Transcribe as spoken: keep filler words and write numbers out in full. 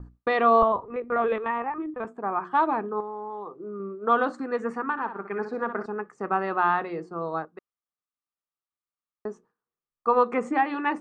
Pero mi problema era mientras trabajaba, no, mm, no los fines de semana, porque no soy una persona que se va de bares o a como que sí hay una